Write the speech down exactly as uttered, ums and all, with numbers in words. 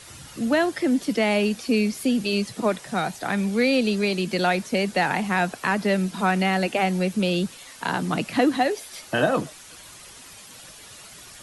Welcome today to Seaview's podcast. I'm really, really delighted that I have Adam Parnell again with me, uh, my co-host. Hello.